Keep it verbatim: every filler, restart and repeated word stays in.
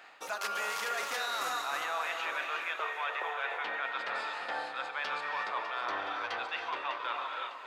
Suddenly here I come. Ah, ja, Itchy, wenn du hier nochmal die Hochheit führen könntest, das, das wäre das Gold auch, wenn das nicht gut kommt, dann...